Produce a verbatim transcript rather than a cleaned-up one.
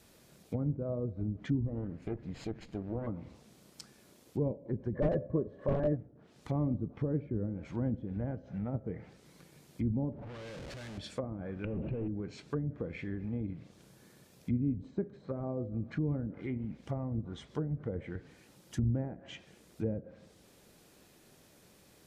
one thousand two hundred fifty-six to one. Well, if the guy puts five pounds of pressure on his wrench, and that's nothing, you multiply that times five, that'll tell you what spring pressure you need. You need six thousand two hundred eighty pounds of spring pressure to match that